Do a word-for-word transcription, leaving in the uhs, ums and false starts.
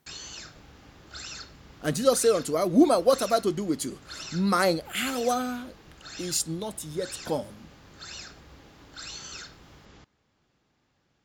And Jesus said unto her, Woman, what have I to do with you? My hour is not yet come.